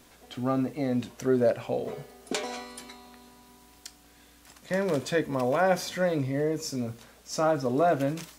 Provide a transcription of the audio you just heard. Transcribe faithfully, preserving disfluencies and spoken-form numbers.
to run the end through that hole. Okay, I'm going to take my last string here. It's in the size eleven.